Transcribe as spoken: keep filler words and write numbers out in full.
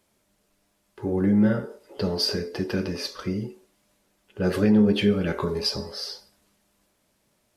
Pour l'humain dans cet état d'esprit, la vraie nourriture est la connaissance.